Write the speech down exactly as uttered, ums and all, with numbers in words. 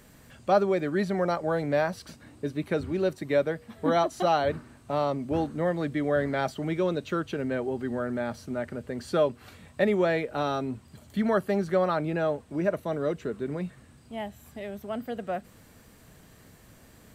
By the way, the reason we're not wearing masks is because we live together. We're outside. Um, we'll normally be wearing masks. When we go in the church in a minute, we'll be wearing masks and that kind of thing. So anyway, um, a few more things going on. You know, we had a fun road trip, didn't we? Yes, it was one for the book.